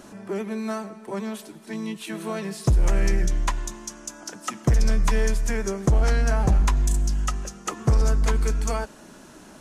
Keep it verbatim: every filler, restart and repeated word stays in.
Baby, я понял, что ты ничего не стоишь, а теперь, надеюсь, ты довольна. Это была только твоя